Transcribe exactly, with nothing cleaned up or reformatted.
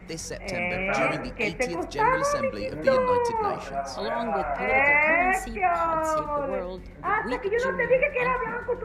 this September during the eightieth General Assembly of the United Nations. Along with political currency, God Save the World, the Greek Union, and